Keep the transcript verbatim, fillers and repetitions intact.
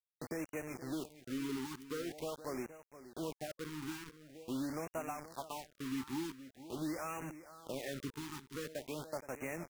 take any risk. We will watch very carefully what's happening here. We will not allow Hamas to recruit, rearm, and to put a threat against us again.